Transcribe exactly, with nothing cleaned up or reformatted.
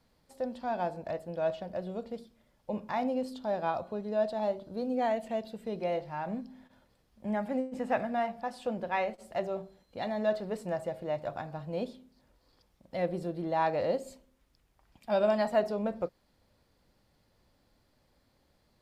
trotzdem teurer sind als in Deutschland, also wirklich um einiges teurer, obwohl die Leute halt weniger als halb so viel Geld haben. Und dann finde ich das halt manchmal fast schon dreist, also die anderen Leute wissen das ja vielleicht auch einfach nicht, äh, wieso die Lage ist. Aber wenn man das halt so mitbekommt,